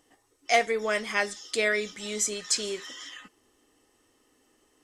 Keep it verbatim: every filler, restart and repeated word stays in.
Everyone has Gary Busey teeth.